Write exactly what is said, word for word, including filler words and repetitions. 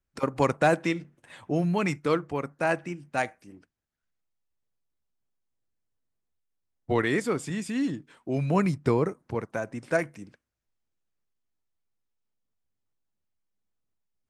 Monitor portátil, un monitor portátil táctil. Por eso, sí, sí, un monitor portátil táctil.